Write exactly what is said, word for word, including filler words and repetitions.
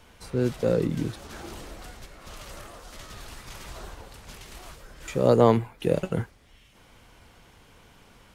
صدق şu adam gel.